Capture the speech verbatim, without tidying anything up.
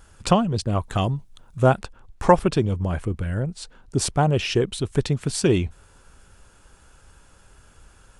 Time is now come that, profiting of my forbearance, the Spanish ships are fitting for sea.